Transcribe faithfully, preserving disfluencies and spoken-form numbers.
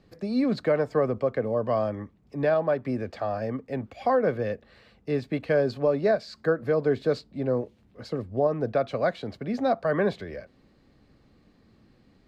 If the E U is going to throw the book at Orban, now might be the time. And part of it is because, well, yes, Geert Wilders just, you know, sort of won the Dutch elections, but he's not prime minister yet.